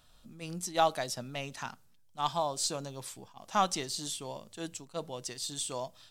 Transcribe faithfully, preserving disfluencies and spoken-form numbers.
名字要改成 Meta， 然后是有那个符号。他有解释说，就是祖克伯解释说，